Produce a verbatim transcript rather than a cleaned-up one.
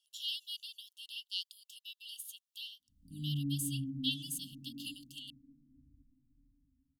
ଝିଅମାନେ ନଦୀରେ ଗାଧୋଉଥିବା ବେଳେ ସୀତା କୂଳରେ ବସି ବାଲି ସହିତ ଖେଳୁଥିଲେ।